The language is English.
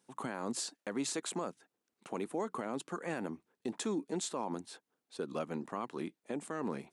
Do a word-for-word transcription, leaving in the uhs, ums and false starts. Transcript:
crowns every six months, twenty-four crowns per annum, in two installments," said Levin promptly and firmly.